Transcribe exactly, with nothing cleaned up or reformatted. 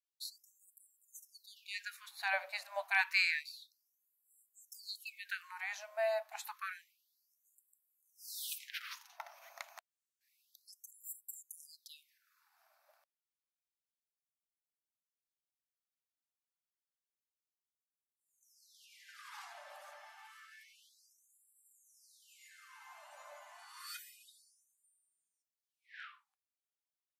Το έδαφος της Αραβικής Δημοκρατίας. Και το γνωρίζουμε προς το παρόν.